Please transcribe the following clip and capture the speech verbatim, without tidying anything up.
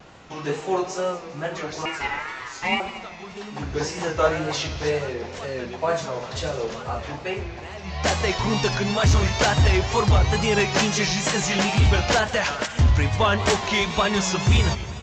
de forță, mergem cu găsiți detalii și pe, pe pagina oficială a trupei. Realitatea e cruntă când majoritatea e formată din rechin ce jiscă zilnic libertatea. Vrei bani? Ok, bani o să vină.